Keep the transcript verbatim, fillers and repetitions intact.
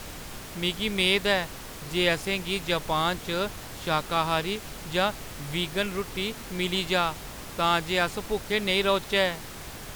मिगी मेद ऐ जे असें गी जापान च शाकाहारी जां वीगन रुट्टी मिली जाऽ तां जे अस भुक्खे नेईं रौह्‌चै।